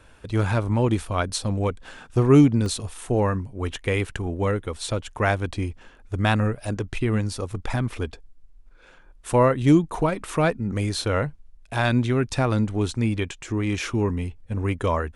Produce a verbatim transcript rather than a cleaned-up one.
You have modified somewhat the rudeness of form which gave to a work of such gravity the manner and appearance of a pamphlet. For you quite frightened me, sir, and your talent was needed to reassure me in regard